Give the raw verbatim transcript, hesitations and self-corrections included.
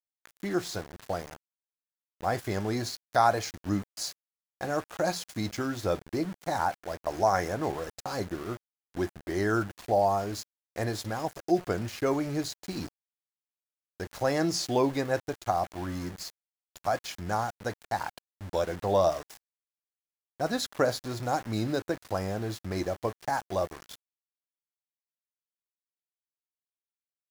Fearson clan. My family is Scottish roots, and our crest features a big cat like a lion or a tiger with bared claws and his mouth open showing his teeth. The clan slogan at the top reads, "Touch not the cat, but a glove." Now this crest does not mean that the clan is made up of cat lovers.